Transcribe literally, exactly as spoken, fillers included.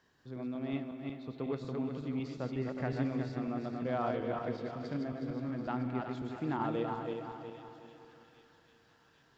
Secondo me, sotto questo punto di vista, del casino che stanno andando a creare, perché sostanzialmente secondo me Dunkirk sul finale